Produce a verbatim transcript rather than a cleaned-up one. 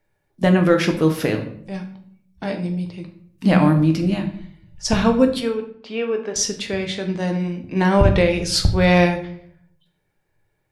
then a workshop will fail. Yeah, or any meeting. Yeah, or a meeting, yeah. So how would you deal with the situation then nowadays where